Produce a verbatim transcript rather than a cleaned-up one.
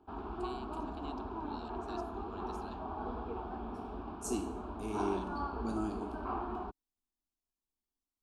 ¿Qué, qué es lo que tiene tu computadora? ¿Sabes qué componentes trae? Sí, A eh, ver. bueno,